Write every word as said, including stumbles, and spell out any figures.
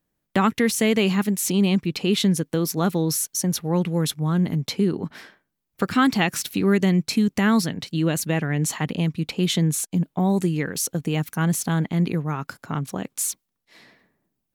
Doctors say they haven't seen amputations at those levels since World Wars One and Two. For context, fewer than two thousand U S veterans had amputations in all the years of the Afghanistan and Iraq conflicts.